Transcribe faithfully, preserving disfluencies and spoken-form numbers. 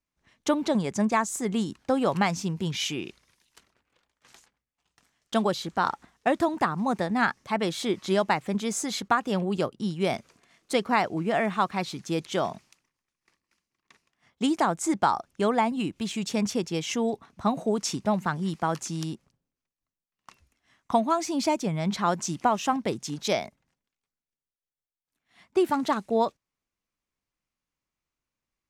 中正也增加四例，都有慢性病史。中国时报，儿童打莫德纳，台北市只有百分之四十八点五有意愿，最快五月二号开始接种。离岛自保，游兰屿必须签切结书，澎湖启动防疫包机。恐慌性筛检人潮挤爆双北急诊。地方炸锅，